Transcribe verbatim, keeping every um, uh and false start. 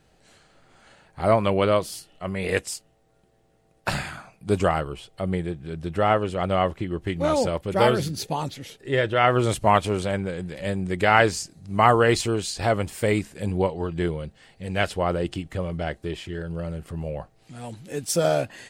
I don't know what else. I mean, it's the drivers. I mean, the, the, the drivers. I know I keep repeating well, myself, but drivers and sponsors. Yeah, drivers and sponsors, and the, and the guys, my racers, having faith in what we're doing, and that's why they keep coming back this year and running for more. Well, it's uh,